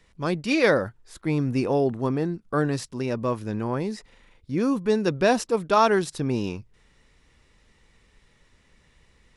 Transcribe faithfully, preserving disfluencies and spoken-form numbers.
"My dear," screamed the old woman earnestly above the noise, "you've been the best of daughters to me."